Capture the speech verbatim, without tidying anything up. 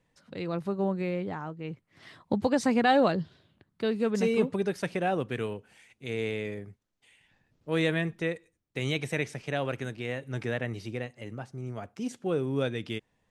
Igual fue como que, ya, ok. Un poco exagerado igual. ¿Qué, qué opinas Sí, un tú? poquito exagerado, pero eh, obviamente tenía que ser exagerado para que no, queda- no quedara ni siquiera el más mínimo atisbo de duda de que